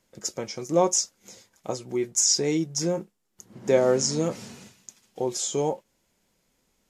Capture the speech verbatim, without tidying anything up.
expansion slots. As we've said, there's also